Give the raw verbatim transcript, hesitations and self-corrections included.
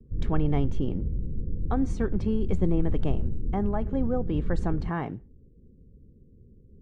twenty nineteen. Uncertainty is the name of the game, and likely will be for some time.